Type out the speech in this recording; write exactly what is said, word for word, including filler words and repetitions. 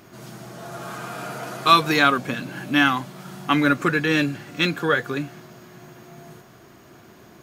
of the outer pin. Now I'm going to put it in incorrectly.